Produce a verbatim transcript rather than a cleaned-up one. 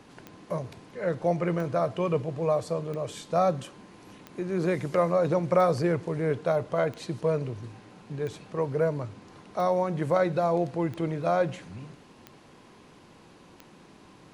Bom, quero cumprimentar toda a população do nosso estado e dizer que para nós é um prazer poder estar participando desse programa, aonde vai dar oportunidade